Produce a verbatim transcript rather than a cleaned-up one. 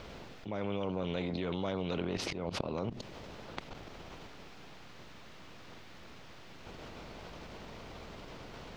Maymun ormanına gidiyorum, maymunları besliyorum falan.